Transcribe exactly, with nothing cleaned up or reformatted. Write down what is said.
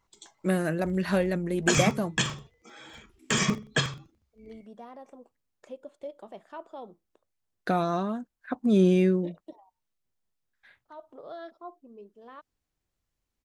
Mà Lâm hơi Lâm ly bi đát không? Ly bi đát đó, xong thế có thế có phải khóc không? Có, khóc nhiều. Khóc nữa, khóc thì mình lắm.